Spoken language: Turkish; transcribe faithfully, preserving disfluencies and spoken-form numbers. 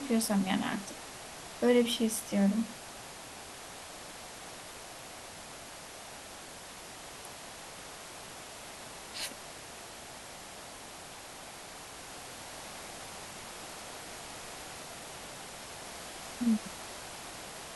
yapıyorsam yani artık. Öyle bir şey istiyorum.